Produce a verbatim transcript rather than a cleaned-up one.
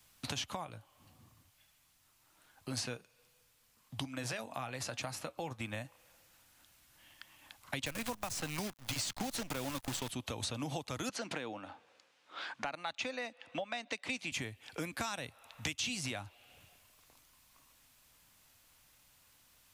altă școală. Însă Dumnezeu a ales această ordine. Aici nu e vorba să nu discuți împreună cu soțul tău, să nu hotărâți împreună. Dar în acele momente critice în care decizia